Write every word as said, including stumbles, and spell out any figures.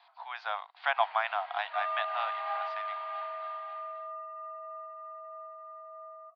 who is a friend of mine. Uh. I, I met her in the sailing.